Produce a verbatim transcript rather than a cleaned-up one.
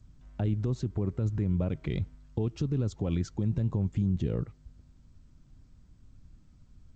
Hay doce puertas de embarque, ocho de las cuales cuentan con Finger.